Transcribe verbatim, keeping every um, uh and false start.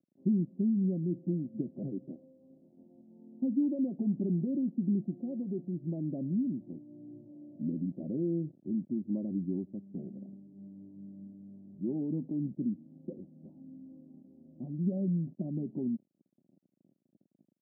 Enséñame tus decretos. Ayúdame a comprender el significado de tus mandamientos. Meditaré en tus maravillosas obras. Lloro con tristeza. Aliéntame con